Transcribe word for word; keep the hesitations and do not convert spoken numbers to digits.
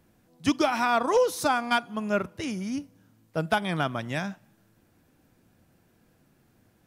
juga harus sangat mengerti tentang yang namanya